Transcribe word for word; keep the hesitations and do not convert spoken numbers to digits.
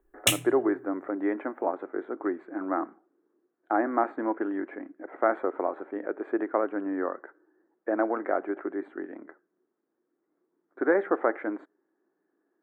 and a bit of wisdom from the ancient philosophers of Greece and Rome. I am Massimo Pigliucci, a professor of philosophy at the City College of New York, and I will guide you through this reading. Today's reflections